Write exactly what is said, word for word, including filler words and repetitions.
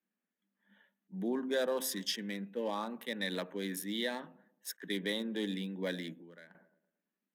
Bulgaro si cimentò anche nella poesia, scrivendo in lingua ligure.